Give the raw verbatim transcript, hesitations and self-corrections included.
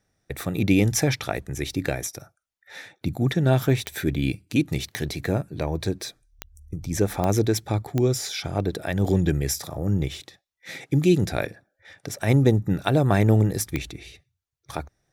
Von Ideen zerstreiten sich die Geister. Die gute Nachricht für die Geht-nicht-Kritiker lautet: In dieser Phase des Parcours schadet eine Runde Misstrauen nicht. Im Gegenteil, das Einbinden aller Meinungen ist wichtig.